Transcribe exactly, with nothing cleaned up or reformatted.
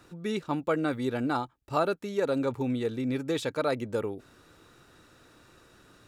ಗುಬ್ಬಿ ಹಂಪಣ್ಣ ವೀರಣ್ಣ ಭಾರತೀಯ ರಂಗಭೂಮಿಯಲ್ಲಿ ನಿರ್ದೇಶಕರಾಗಿದ್ದರು.